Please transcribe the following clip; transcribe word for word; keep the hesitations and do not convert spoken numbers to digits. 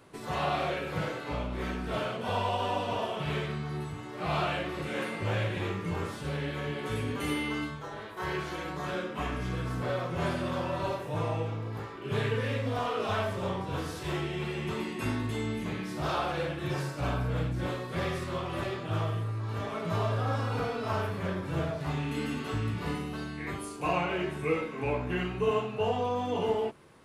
O'clock in the morning.